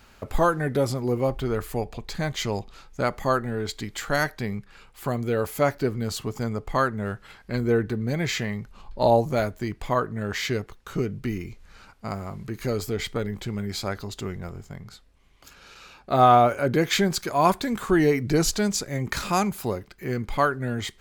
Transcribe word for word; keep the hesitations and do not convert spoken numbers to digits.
a partner doesn't live up to their full potential, that partner is detracting from their effectiveness within the partner, and they're diminishing all that the partnership could be um, because they're spending too many cycles doing other things. Uh, addictions often create distance and conflict in partners